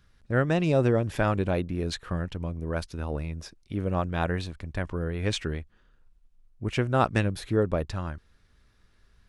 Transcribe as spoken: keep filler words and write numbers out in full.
There are many other unfounded ideas current among the rest of the Hellenes, even on matters of contemporary history, which have not been obscured by time.